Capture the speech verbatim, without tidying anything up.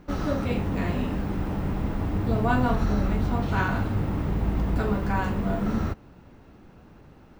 ก็คือเก่งไงหรือว่าเราคงไม่เข้าตากรรมการมั้ง